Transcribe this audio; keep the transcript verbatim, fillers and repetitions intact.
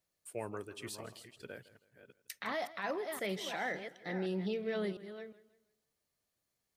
performer that you saw cute today? I, I would say Sharp. I mean, he really